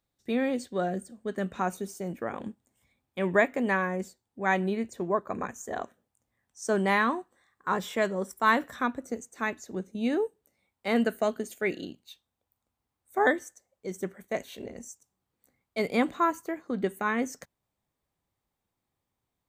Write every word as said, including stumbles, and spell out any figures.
experience was with imposter syndrome and recognized where I needed to work on myself. So now I'll share those five competence types with you and the focus for each. First is the perfectionist, an imposter who defines